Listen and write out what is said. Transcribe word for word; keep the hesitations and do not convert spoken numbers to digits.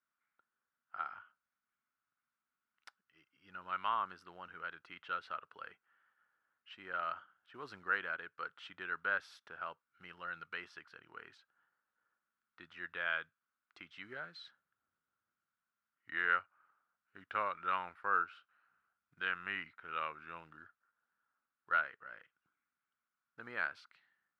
Uh, you know, my mom is the one who had to teach us how to play. She, uh, she wasn't great at it, but she did her best to help me learn the basics anyways. Did your dad teach you guys? Yeah, he taught Don first, then me, 'cause I was younger. Right, right. Let me ask,